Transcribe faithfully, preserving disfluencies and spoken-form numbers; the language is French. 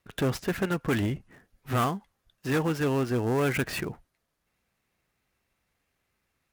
Docteur Stéphanopoli, vingt, zéro zéro zéro Ajaccio.